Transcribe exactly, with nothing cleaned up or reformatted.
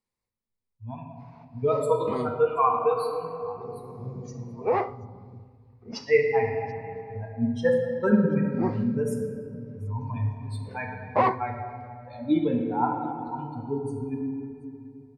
تمام؟ جاء قصاده محدد له عربيه صيني عربيه صيني مش مش اي حاجه. انت شايف قمه الهندسه ان هم ينفذوا حاجه حاجه تقريبا تعدي خمسة فولت